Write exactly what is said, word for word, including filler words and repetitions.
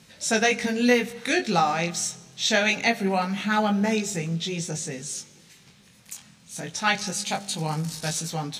so they can live good lives, showing everyone how amazing Jesus is. So Titus chapter one, verses one to